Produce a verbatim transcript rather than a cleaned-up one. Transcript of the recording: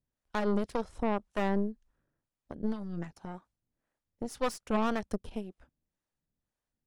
I little thought then, but no matter, this was drawn at the Cape.